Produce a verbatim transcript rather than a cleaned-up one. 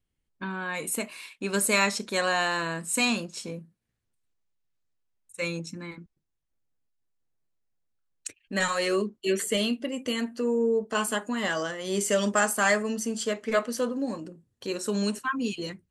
Ai, cê- e você acha que ela sente? Sente, né? Não, eu, eu sempre tento passar com ela. E se eu não passar, eu vou me sentir a pior pessoa do mundo. Porque eu sou muito família.